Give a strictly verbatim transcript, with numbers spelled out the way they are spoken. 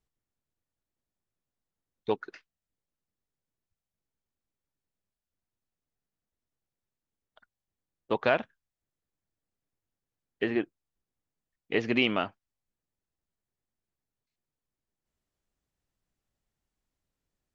Toc- tocar, esgr- esgrima,